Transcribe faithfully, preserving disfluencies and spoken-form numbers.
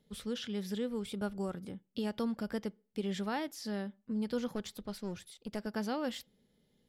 услышали взрывы у себя в городе. И о том, как это переживается, мне тоже хочется послушать. И так оказалось,